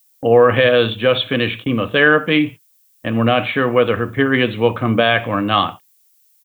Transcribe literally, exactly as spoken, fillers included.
or has just finished chemotherapy, and we're not sure whether her periods will come back or not.